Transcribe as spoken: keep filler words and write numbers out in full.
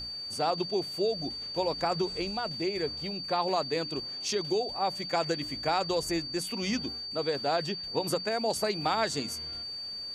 por fogo colocado em madeira, que um carro lá dentro chegou a ficar danificado, ou a ser destruído, na verdade. Vamos até mostrar imagens